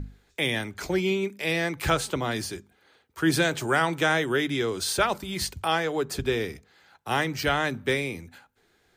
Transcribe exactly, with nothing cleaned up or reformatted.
and clean and customize it. Presents Round Guy Radio's Southeast Iowa Today. I'm John Bain.